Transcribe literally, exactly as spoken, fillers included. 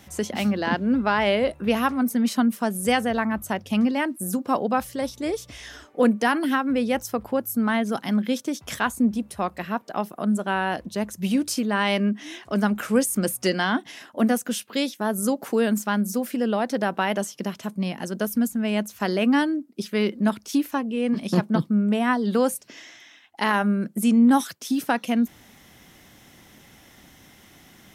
herzlich eingeladen, weil wir haben uns nämlich schon vor sehr, sehr langer Zeit kennengelernt, super oberflächlich. Und dann haben wir jetzt vor kurzem mal so einen richtig krassen Deep Talk gehabt auf unserer Jack's Beauty Line, unserem Christmas Dinner. Und das Gespräch war so cool und es waren so viele Leute dabei, dass ich gedacht habe, nee, also das müssen wir jetzt verlängern. Ich will noch tiefer gehen. Ich habe noch mehr Lust, ähm, sie noch tiefer kennenzulernen.